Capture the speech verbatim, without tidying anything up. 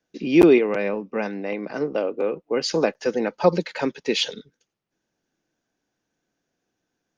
UiRail brand name and logo were selected in a public competition.